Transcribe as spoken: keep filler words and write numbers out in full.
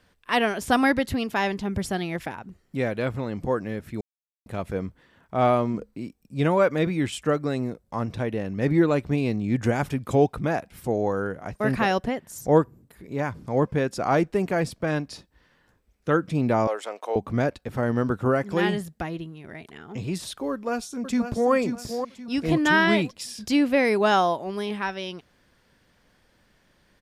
I don't know, somewhere between five and ten percent of your fab. Yeah, definitely important if you want to cuff him. Um, you know what? Maybe you're struggling on tight end. Maybe you're like me and you drafted Cole Kmet for I think or Kyle I, Pitts or yeah or Pitts. I think I spent thirteen dollars on Cole Kmet, if I remember correctly. That is biting you right now. He's scored less than two less points. Than two, you in cannot two weeks. do very well only having